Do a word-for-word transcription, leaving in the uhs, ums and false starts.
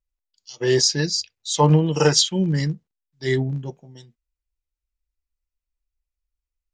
A veces son un resumen de un documento.